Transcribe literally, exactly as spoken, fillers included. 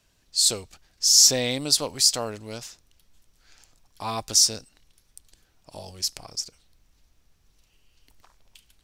SOAP, same as what we started with. Opposite, always positive.